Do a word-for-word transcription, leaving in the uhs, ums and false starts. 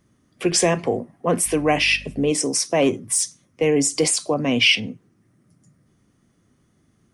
For example, once the rash of measles fades, there is desquamation.